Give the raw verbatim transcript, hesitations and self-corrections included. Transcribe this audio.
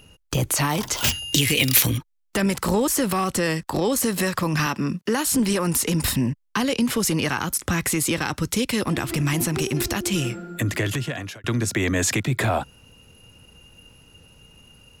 Derzeit Ihre Impfung. Damit große Worte große Wirkung haben, lassen wir uns impfen. Alle Infos in Ihrer Arztpraxis, Ihrer Apotheke und auf gemeinsam geimpft punkt at. Entgeltliche Einschaltung des B M S G P K.